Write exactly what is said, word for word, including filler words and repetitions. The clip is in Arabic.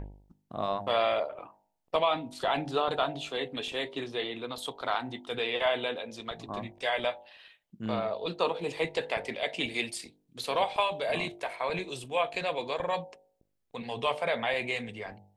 اه. فطبعا في عندي ظهرت عندي شويه مشاكل، زي اللي انا السكر عندي ابتدى يعلى، الانزيمات اه. ابتدت تعلى. امم. فقلت اروح للحته بتاعت الاكل الهيلسي. بصراحه بقالي اه. بتاع حوالي اسبوع كده بجرب، والموضوع فرق معايا جامد يعني.